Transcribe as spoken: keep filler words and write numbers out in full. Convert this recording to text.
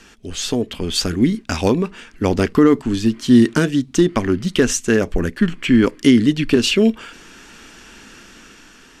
au Centre Saint-Louis, à Rome, lors d'un colloque où vous étiez invité par le Dicaster pour la culture et l'éducation.